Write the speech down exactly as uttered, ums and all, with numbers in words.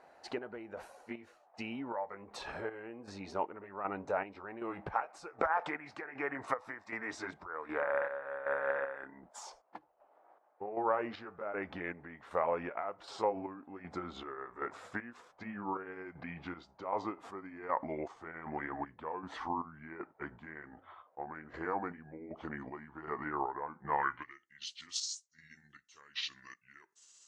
It's going to be the fifty. Robin turns. He's not going to be running danger anyway. He pats it back and he's going to get him for fifty. This is brilliant. We'll raise your bat again, big fella. You absolutely deserve it. fifty red. He just does it for the Outlaw family, and we go through yet again. I mean, how many more can he leave out there? I don't know, but it is just the indication that, yep,